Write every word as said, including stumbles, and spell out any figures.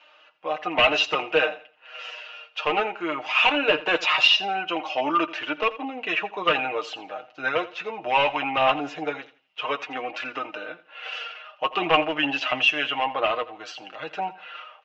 뭐 하여튼 많으시던데 저는 그 화를 낼 때 자신을 좀 거울로 들여다보는 게 효과가 있는 것 같습니다. 내가 지금 뭐 하고 있나 하는 생각이 저 같은 경우는 들던데 어떤 방법인지 잠시 후에 좀 한번 알아보겠습니다. 하여튼